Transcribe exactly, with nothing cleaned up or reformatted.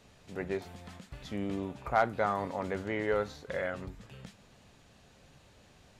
bridges to crack down on the various um,